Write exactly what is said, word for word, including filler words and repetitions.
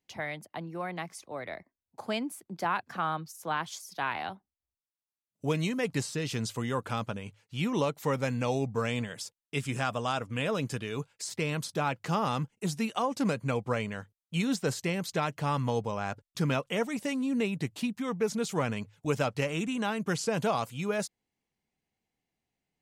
terms on your next order. Quince.com slash style. When you make decisions for your company, you look for the no-brainers. If you have a lot of mailing to do, Stamps dot com is the ultimate no-brainer. Use the Stamps dot com mobile app to mail everything you need to keep your business running with up to eighty-nine percent off U S